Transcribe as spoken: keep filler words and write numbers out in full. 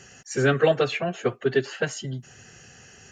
Ces implantations furent peut-être facilitées.